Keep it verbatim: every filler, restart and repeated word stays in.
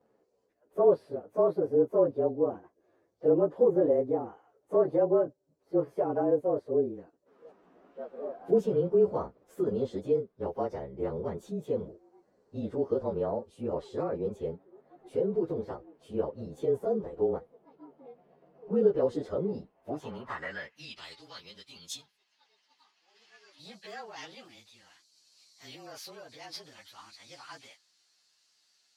找事找事是找结果，对我们投资来讲，找结果就相当于找收益。福庆林规划四年时间要发展两万七千亩，一株核桃苗需要十二元钱，全部种上需要一千三百多万。为了表示诚意，福庆林带来了一百多万元的定金。一百万六的地方，有个塑料电池的装上一大袋。